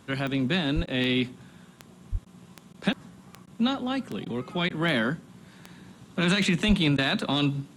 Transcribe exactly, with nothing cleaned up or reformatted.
There having been a not likely or quite rare. But I was actually thinking that on